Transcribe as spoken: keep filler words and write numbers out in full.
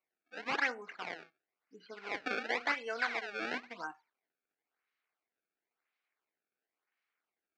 És arrebossada i sobre la part dreta hi ha una meravella solar.